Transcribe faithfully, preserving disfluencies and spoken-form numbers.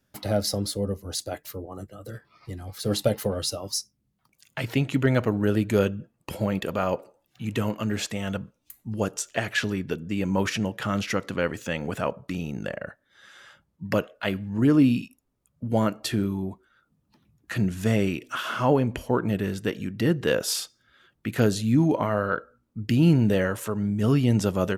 to have some sort of respect for one another, you know, so respect for ourselves. I think you bring up a really good point about you don't understand what's actually the, the emotional construct of everything without being there. But I really want to convey how important it is that you did this, because you are being there for millions of other